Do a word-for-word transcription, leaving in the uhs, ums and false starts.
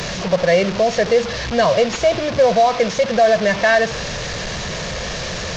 desculpa pra ele, com certeza. Não, ele sempre me provoca, ele sempre dá olhar pra minha cara.